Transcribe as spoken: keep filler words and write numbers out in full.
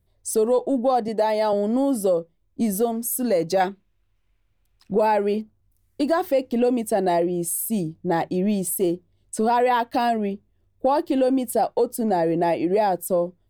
soro ugwu ọdịda anyanwụ n'ụzọ Izom Suleja. Gwari, ịgafe kilomita narị isii na iri ise, tụgharịa aka nri, kwọọ kilomita otu narị na iri atọ